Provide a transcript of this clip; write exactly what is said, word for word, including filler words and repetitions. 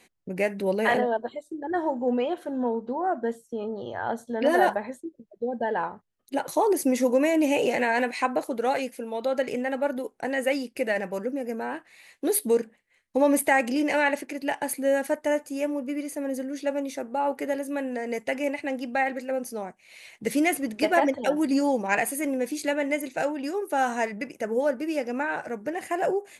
بجد والله انا. انا بحس ان انا هجومية في الموضوع، بس يعني اصل لا انا ب- لا بحس ان الموضوع دلع. لا خالص، مش هجوميه نهائي. انا انا بحب اخد رايك في الموضوع ده، لان انا برضو انا زيك كده. انا بقول لهم يا جماعه نصبر. هما مستعجلين قوي على فكره، لا اصل فات ثلاث ايام والبيبي لسه ما نزلوش لبن يشبعه وكده، لازم ن- نتجه ان احنا نجيب بقى علبه لبن صناعي. ده في ناس بتجيبها من دكاترة. اول يوم على اساس ان ما فيش لبن نازل في اول يوم فالبيبي. طب هو البيبي يا جماعه ربنا خلقه